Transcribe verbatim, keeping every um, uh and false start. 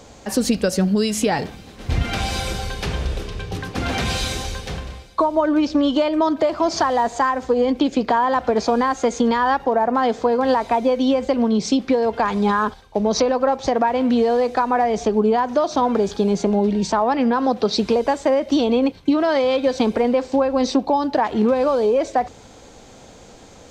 a su situación judicial. Como Luis Miguel Montejo Salazar, fue identificada la persona asesinada por arma de fuego en la calle diez del municipio de Ocaña. Como se logró observar en video de cámara de seguridad, dos hombres quienes se movilizaban en una motocicleta se detienen y uno de ellos emprende fuego en su contra y luego de esta